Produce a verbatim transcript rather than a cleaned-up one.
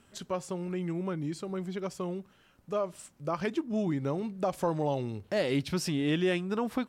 participação nenhuma nisso, é uma investigação da, da Red Bull e não da Fórmula um. É, e tipo assim, ele ainda não foi